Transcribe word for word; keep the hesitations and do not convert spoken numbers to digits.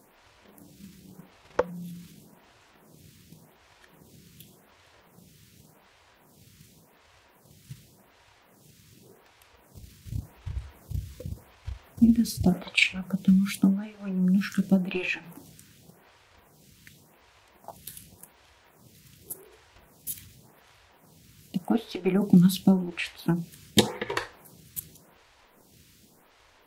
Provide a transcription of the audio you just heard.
Недостаточно, потому что мы его немножко подрежем. Такой стебелек у нас получится.